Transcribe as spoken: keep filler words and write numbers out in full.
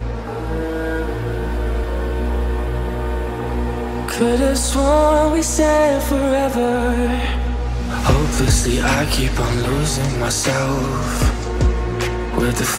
Could've sworn we said forever. Hopelessly I keep on losing myself. Where the